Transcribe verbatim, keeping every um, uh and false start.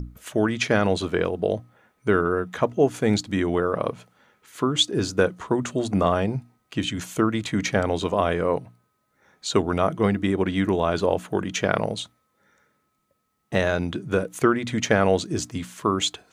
forty channels available. There are a couple of things to be aware of. First is that Pro Tools nine gives you thirty-two channels of I O. So we're not going to be able to utilize all forty channels. And that thirty-two channels is the first